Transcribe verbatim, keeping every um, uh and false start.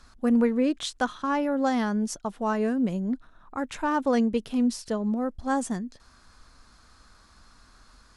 When we reached the higher lands of Wyoming, our traveling became still more pleasant.